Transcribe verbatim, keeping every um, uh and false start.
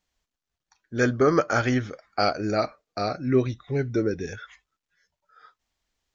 L'album arrive à la à l'Oricon hebdomadaire.